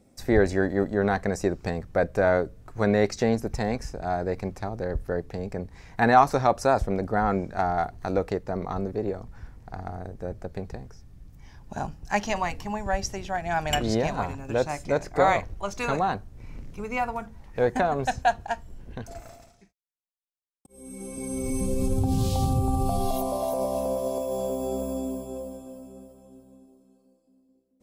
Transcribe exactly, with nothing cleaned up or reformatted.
spheres, you're, you're, you're not going to see the pink. But uh, when they exchange the tanks, uh, they can tell they're very pink. And, and it also helps us from the ground uh, locate them on the video, uh, the, the pink tanks. Well, I can't wait. Can we race these right now? I mean, I just yeah, can't wait another let's, second. Let's go. All right, let's do Come it. Come on. Give me the other one. Here it comes.